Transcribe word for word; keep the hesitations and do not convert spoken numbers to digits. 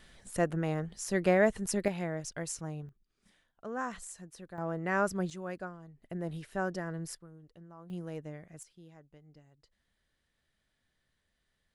said the man. Sir Gareth and Sir Gaheris are slain. Alas, said Sir Gawain, now is my joy gone. And then he fell down and swooned, and long he lay there as he had been dead.